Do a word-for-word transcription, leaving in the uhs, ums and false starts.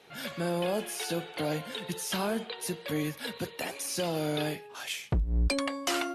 My world's so bright, it's hard to breathe, but that's alright. Hush.